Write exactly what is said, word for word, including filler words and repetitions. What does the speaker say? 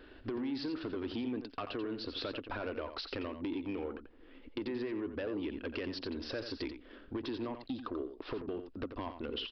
The reason for the vehement utterance of such a paradox cannot be ignored. It is a rebellion against a necessity which is not equal for both the partners.